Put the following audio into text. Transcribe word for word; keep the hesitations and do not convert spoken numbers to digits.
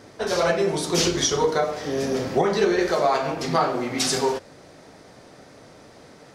ndabara ni musuko cyo bishoboka wongere wereka abantu impano wibitseho